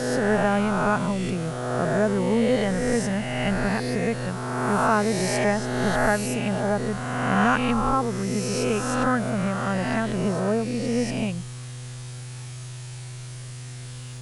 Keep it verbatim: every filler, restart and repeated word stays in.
Sir, I am brought home to you, a brother wounded and a prisoner, and perhaps a victim. Your father distressed, his privacy interrupted, and not improbably his estate torn from him on account of his loyalty to his king.